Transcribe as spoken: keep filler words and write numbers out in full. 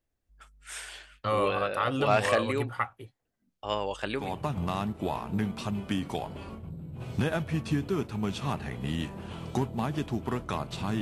و... اه هتعلم و- واجيب وهخليهم حقي. اه واخليهم ก่อ ي... ตั้งนานกว่า หนึ่งพัน ปีก่อนในแอมพีเทียเตอร์ธรรมชาติแห่งนี้กฎหมายจะถูกประกาศใช้